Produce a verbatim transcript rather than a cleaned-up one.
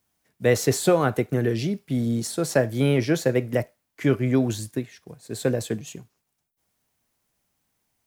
Ben, c'est ça en technologie, puis ça, ça vient juste avec de la curiosité, je crois. C'est ça la solution.